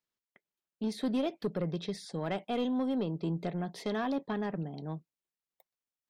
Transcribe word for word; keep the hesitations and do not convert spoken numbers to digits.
Il suo diretto predecessore era il Movimento Internazionale Panarmeno.